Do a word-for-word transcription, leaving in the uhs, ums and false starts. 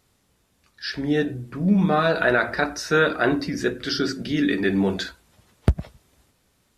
Schmier du mal einer Katze antiseptisches Gel in den Mund.